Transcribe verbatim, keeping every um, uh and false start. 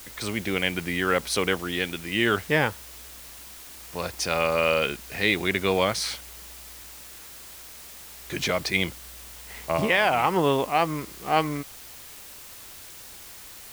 because we do an end of the year episode every end of the year. Yeah. But, uh, hey, way to go, us. Good job, team. Uh, yeah, I'm a little, I'm, I'm,